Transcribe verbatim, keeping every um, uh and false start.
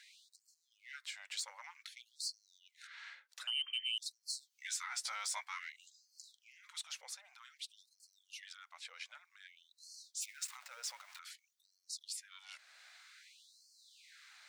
Tu, tu sens vraiment une très grosse, très grosse, mais ça reste sympa, oui. Tout ce que je pensais, mine de rien, parce que j'utilisais la partie originale, mais c'est très intéressant comme taf. C'est, c'est,